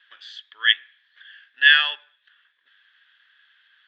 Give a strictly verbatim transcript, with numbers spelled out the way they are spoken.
spring. Now,